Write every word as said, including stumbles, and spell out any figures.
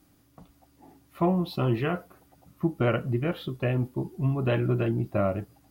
Font Saint-Jacques fu per diverso tempo un modello da imitare.